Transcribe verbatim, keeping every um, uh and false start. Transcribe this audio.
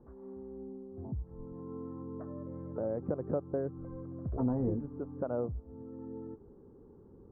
Sorry, I kind of cut there. Oh, no, yeah. Just, just kind of